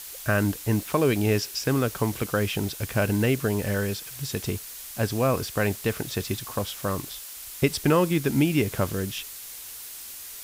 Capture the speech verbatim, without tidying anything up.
and in following years similar conflagrations occurred in neighbouring areas of the city, as well as spreading to different cities across France. It's been argued that media coverage